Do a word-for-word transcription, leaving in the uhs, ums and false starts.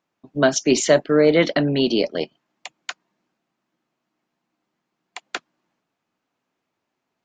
Must be separated immediately.